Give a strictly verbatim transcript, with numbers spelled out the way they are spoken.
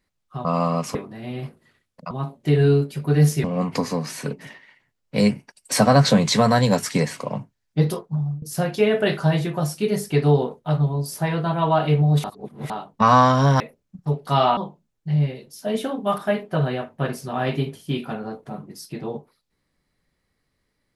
ハマああ、そるよう。ね。ハマってる曲ですよ。ほんとそうっす。え、サカナクション一番何が好きですか？えっと、最近はやっぱり怪獣が好きですけど、あの、さよならはエモーションとか、あとか、ね、最初が入ったのはやっぱりそのアイデンティティからだったんですけど、